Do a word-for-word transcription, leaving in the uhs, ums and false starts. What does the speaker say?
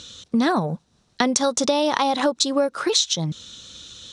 No. Until today, I had hoped you were a Christian.